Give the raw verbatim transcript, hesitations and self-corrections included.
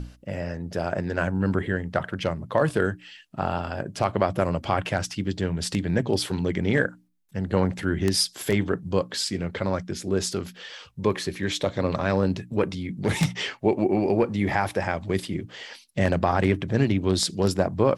And uh, and then I remember hearing Doctor John MacArthur uh, talk about that on a podcast he was doing with Stephen Nichols from Ligonier, and going through his favorite books, you know, kind of like this list of books. If you're stuck on an island, what do you what, what what do you have to have with you? And A Body of Divinity was was that book.